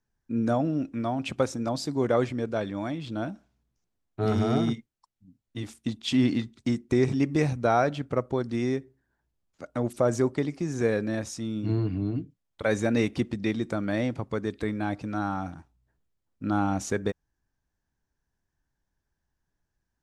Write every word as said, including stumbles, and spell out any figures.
não, não, tipo assim, não segurar os medalhões, né? Aham. E, e, e, te- e- e ter liberdade para poder fa- fazer o que ele quiser, né? Assim, Uhum. trazendo a equipe dele também para poder treinar aqui na, na C B F.